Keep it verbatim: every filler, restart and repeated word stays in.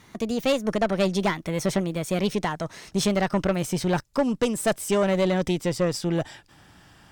di Facebook dopo che il gigante dei social media si è rifiutato di scendere a compromessi sulla compensazione delle notizie, cioè sul